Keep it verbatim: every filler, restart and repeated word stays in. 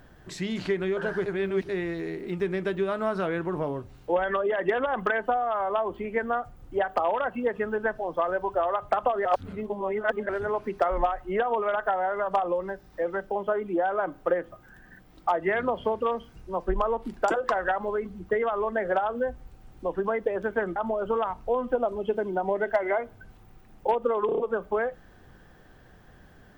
Oxígeno y otra cosa. Eh, intendente, ayúdanos a saber, por favor. Bueno, y ayer la empresa La Oxígena, y hasta ahora sigue siendo irresponsable, porque ahora está todavía sin comodidad en el hospital, va a ir a volver a cargar los balones, es responsabilidad de la empresa. Ayer nosotros nos fuimos al hospital, cargamos veintiséis balones grandes, nos fuimos a I P S, sentamos eso a las once de la noche, terminamos de recargar, otro grupo se fue